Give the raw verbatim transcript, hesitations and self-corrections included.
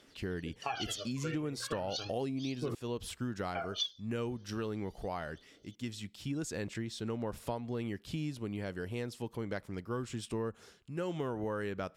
security. It's easy to install. All you need is a Phillips screwdriver. No drilling required. It gives you keyless entry, so no more fumbling your keys when you have your hands full coming back from the grocery store. No more worry about